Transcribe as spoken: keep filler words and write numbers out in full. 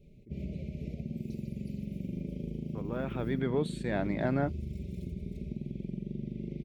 والله يا حبيبي بص يعني انا